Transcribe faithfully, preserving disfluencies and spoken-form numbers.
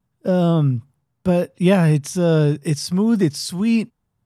Um, but yeah, it's uh, it's smooth, it's sweet.